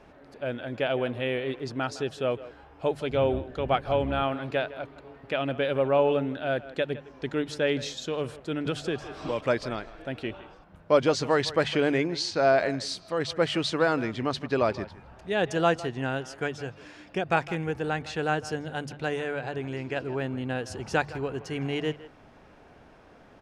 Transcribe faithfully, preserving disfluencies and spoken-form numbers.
and, and get a win here is massive. So hopefully go go back home now and get a, get on a bit of a roll and uh, get the, the group stage sort of done and dusted. Well played tonight. Thank you. Well, just a very special innings uh, and very special surroundings. You must be delighted. Yeah, delighted. You know, it's great to get back in with the Lancashire lads and, and to play here at Headingley and get the win. You know, it's exactly what the team needed.